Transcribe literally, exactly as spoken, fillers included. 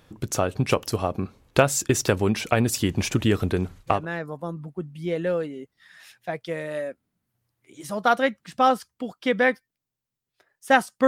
bezahlten Job zu haben. Das ist der Wunsch eines jeden Studierenden. Aber ils vont vendre beaucoup de billets là. Fait que ils sont en train de, je pense, pour Québec, ça se peut.